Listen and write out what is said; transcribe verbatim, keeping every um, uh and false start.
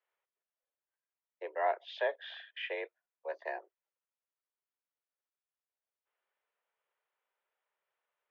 He brought six sheep with him.